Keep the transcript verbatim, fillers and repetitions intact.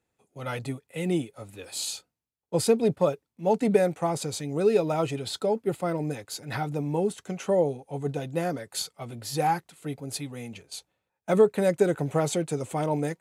would I do any of this? Well, simply put, multiband processing really allows you to sculpt your final mix and have the most control over dynamics of exact frequency ranges. Ever connected a compressor to the final mix